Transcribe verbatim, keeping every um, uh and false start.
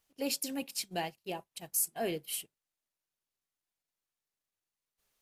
için belki yapacaksın. Öyle düşün.